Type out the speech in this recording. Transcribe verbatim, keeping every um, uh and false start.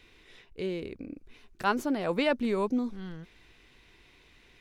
Øh, grænserne er jo ved at blive åbnet. Mm.